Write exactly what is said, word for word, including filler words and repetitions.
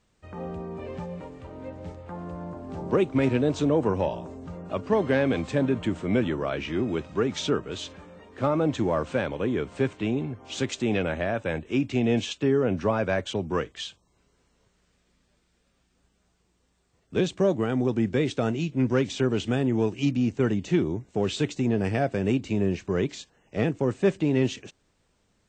Brake Maintenance and Overhaul, a program intended to familiarize you with brake service common to our family of fifteen, sixteen and a half, and eighteen inch steer and drive axle brakes. This program will be based on Eaton Brake Service Manual E B thirty-two for sixteen and a half and eighteen inch brakes, and for fifteen inch